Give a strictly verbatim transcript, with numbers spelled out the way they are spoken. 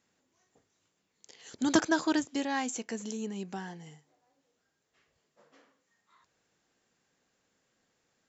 ну так нахуй разбирайся козлина ебаная